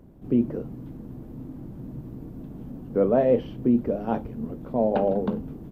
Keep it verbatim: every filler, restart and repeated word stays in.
speaker. The last speaker I can recall